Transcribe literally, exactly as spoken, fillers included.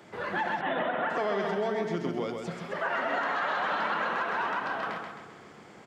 So I was walking through the woods.